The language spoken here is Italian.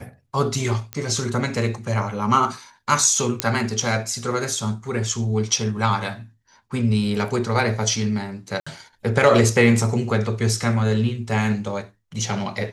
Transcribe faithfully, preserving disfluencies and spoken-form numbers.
Oddio, devi assolutamente recuperarla, ma assolutamente, cioè si trova adesso pure sul cellulare, quindi la puoi trovare facilmente. Eh, Però l'esperienza comunque a doppio schermo del Nintendo è, diciamo, è